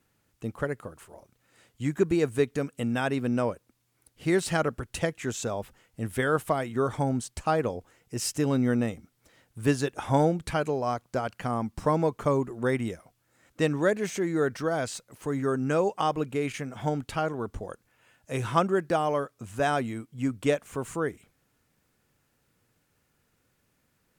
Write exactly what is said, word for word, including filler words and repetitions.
than credit card fraud. You could be a victim and not even know it. Here's how to protect yourself and verify your home's title is still in your name. Visit home title lock dot com, promo code radio. Then register your address for your no-obligation home title report, a one hundred dollars value you get for free.